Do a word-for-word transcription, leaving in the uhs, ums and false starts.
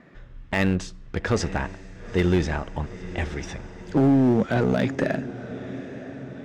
And because of that, they lose out on everything. Ooh, I like that.